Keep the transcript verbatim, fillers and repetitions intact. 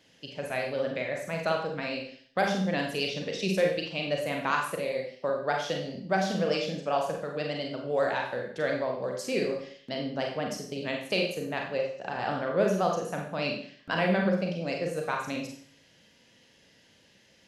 because I will embarrass myself with my Russian pronunciation, but she sort of became this ambassador for Russian Russian relations, but also for women in the war effort during World War Two, and like went to the United States and met with uh, Eleanor Roosevelt at some point. And I remember thinking, like, this is a fascinating